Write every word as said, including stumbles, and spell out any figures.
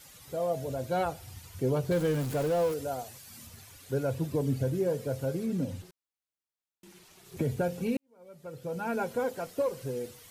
estaba por acá, que va a ser el encargado de la, de la subcomisaría de Casarino, que está aquí, va a haber personal acá, catorce